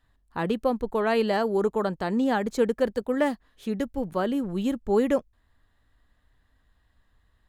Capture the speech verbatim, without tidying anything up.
அடிபம்பு குழாயில ஒரு குடம் தண்ணிய அடிச்சு எடுக்கறதுக்குள்ள, இடுப்பு வலி உயிர் போய்டும்.